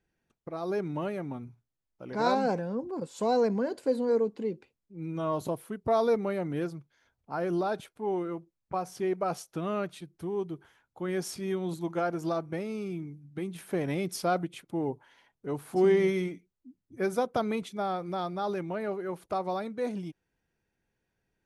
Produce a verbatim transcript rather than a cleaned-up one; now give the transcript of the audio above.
Pra Alemanha, mano. Tá ligado? Caramba, só a Alemanha ou tu fez um Eurotrip? Não, eu só fui pra Alemanha mesmo. Aí lá, tipo, eu passei bastante, tudo. Conheci uns lugares lá bem, bem diferentes, sabe? Tipo, eu Sim. fui exatamente na, na, na Alemanha, eu, eu tava lá em Berlim.